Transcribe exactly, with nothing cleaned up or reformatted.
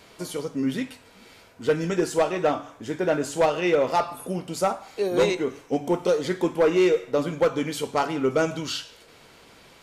sur cette musique. J'animais des soirées, dans, j'étais dans des soirées euh, rap, cool, tout ça. Oui. Donc, euh, j'ai côtoyé dans une boîte de nuit sur Paris, le bain de douche.